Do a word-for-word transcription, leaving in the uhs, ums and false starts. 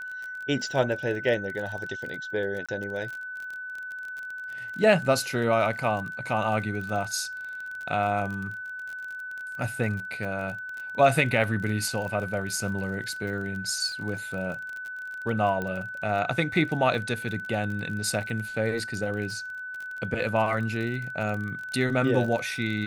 each time they play the game, they're going to have a different experience anyway. Yeah, that's true. I, I can't I can't argue with that. Um, I think uh, well, I think everybody's sort of had a very similar experience with uh, Renala. Uh, I think people might have differed again in the second phase because there is a bit of R N G. Um, do you remember yeah. what she